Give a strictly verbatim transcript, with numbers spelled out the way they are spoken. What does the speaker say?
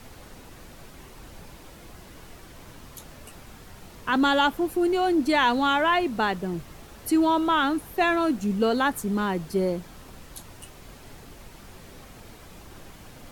Àmàlà funfun ni oúnjẹ àwọn ará Ìbàdàn tí wọ́n máa ń fẹ́ràn jùlọ láti máa jẹ.